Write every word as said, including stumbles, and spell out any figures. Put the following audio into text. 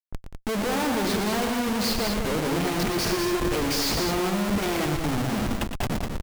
The band is widely respected and has received a strong fan following.